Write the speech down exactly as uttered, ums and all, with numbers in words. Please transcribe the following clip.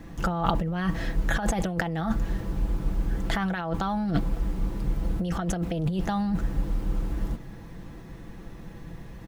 ก็เอาเป็นว่าเข้าใจตรงกันเนาะทางเราต้องมีความจำเป็นที่ต้อง